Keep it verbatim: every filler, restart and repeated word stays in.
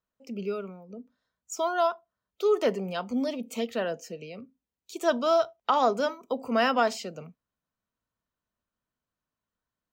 biliyorum oldum. Sonra dur dedim ya bunları bir tekrar hatırlayayım. Kitabı aldım, okumaya başladım.